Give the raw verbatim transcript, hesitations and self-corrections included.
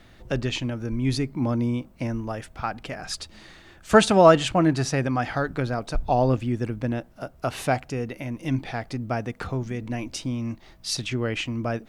edition of the Music, Money, and Life podcast. First of all, I just wanted to say that my heart goes out to all of you that have been uh, affected and impacted by the covid nineteen situation, by